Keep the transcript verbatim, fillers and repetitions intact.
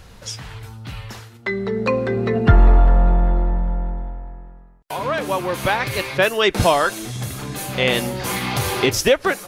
All right, well, we're back at Fenway Park, and it's different.